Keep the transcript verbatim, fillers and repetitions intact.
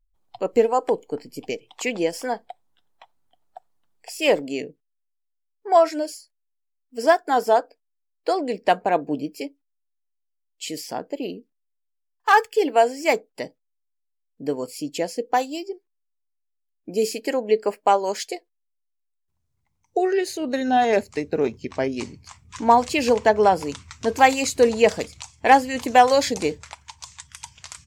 По первопутку-то теперь чудесно. К Сергию. Можно-с. Взад-назад. Долго ли там пробудете? Часа три. А откель вас взять-то? Да вот сейчас и поедем. Десять рубликов положьте. Уж ли, сударь, на этой тройке поедете? Молчи, желтоглазый. На твоей, что ли, ехать? Разве у тебя лошади?